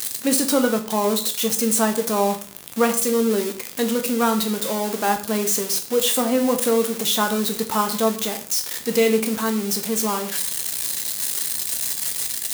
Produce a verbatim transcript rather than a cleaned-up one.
Mister Tulliver paused just inside the door, resting on Luke and looking round him at all the bare places, which for him were filled with the shadows of departed objects, the daily companions of his life.